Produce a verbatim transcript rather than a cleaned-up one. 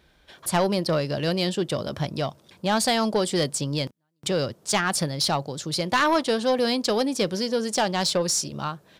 财务面只有一个流年数久的朋友，你要善用过去的经验，就有加成的效果出现。大家会觉得说流年久，温妮姐不是就是叫人家休息吗？